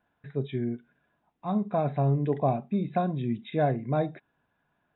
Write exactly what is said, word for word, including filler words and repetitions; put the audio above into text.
テスト中、アンカーサウンドカー ピーさんじゅういちアイ マイク